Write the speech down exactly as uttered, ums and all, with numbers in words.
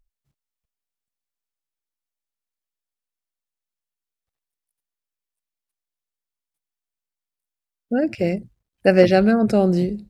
OK. J'avais jamais entendu.